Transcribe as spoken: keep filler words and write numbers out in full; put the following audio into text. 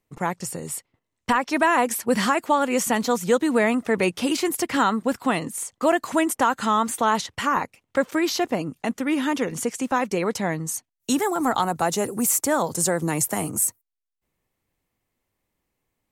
practices. Pack your bags with high-quality essentials you'll be wearing for vacations to come with Quince. Go to quince.com slash pack for free shipping and three sixty-five day returns. Even when we're on a budget, we still deserve nice things.